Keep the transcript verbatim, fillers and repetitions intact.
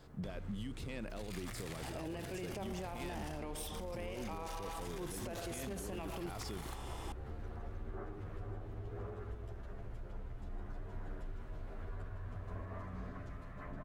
that you can elevate to a larger audience. Nebyly tam žádné rozpory a v podstatě jsme se na tom...